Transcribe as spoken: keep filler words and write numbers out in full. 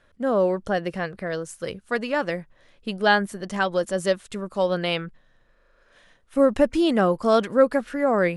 "No," replied the Count carelessly. "For the other." He glanced at the tablets as if to recall the name. "For Peppino, called Roccapriori."